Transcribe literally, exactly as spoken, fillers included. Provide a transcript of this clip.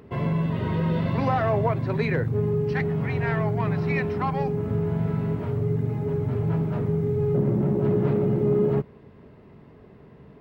Blue Arrow one to leader. Check Green Arrow one. Is he in trouble?